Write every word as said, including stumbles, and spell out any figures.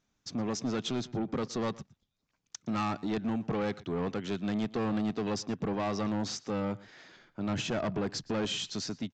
jsme vlastně začali spolupracovat na jednom projektu, jo? Takže není to, není to vlastně provázanost naše a Black Splash, co se týče